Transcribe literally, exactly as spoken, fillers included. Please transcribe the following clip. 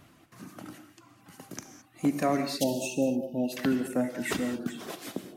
He thought he saw a shell pass through the fractured shutters.